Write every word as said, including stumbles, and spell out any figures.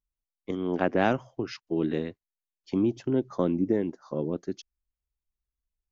انقدر خوشقوله که میتونه کاندید انتخابات